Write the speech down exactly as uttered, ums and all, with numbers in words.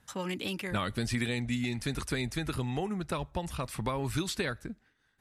gewoon in één keer... Nou, ik wens iedereen die in twintig tweeëntwintig een monumentaal pand gaat verbouwen veel sterkte.